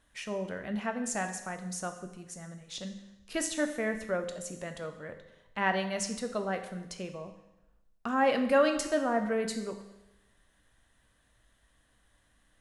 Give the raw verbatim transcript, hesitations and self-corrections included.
shoulder, and having satisfied himself with the examination, kissed her fair throat as he bent over it, adding, as he took a light from the table, "I am going to the library to look